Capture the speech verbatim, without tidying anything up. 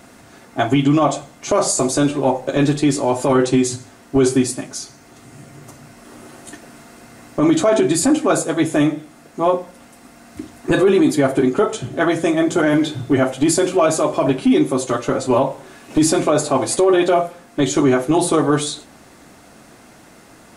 And we do not trust some central entities or authorities with these things. When we try to decentralize everything, well, that really means we have to encrypt everything end to end. We have to decentralize our public key infrastructure as well, decentralize how we store data, make sure we have no servers,